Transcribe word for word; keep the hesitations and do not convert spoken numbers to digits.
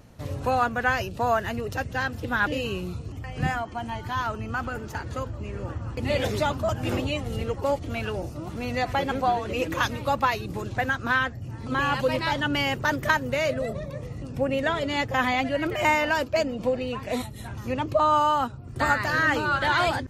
พรบ่ได้พรอายุชัดจ้ามที่มาพี่แล้วพันให้ข้าวนี่มาเบิ่งสารซบนี่ลูกนี่ลูกชอบโคตรนี่ไม่ยิ่งนี่ลูกโก๊กนี่ลูกนี่เนี่ยไปน้ำพอนี่ขังอยู่ก็ไปผุนไปน้ำมามาผู้นี้ไปน้ำแม่ปั้นขั้นเด้ลูกผู้นี้ร้อยเนี่ยก็ให้อยู่น้ำแม่ร้อยเป็นผู้นี้อยู่น้ำพอพอตาย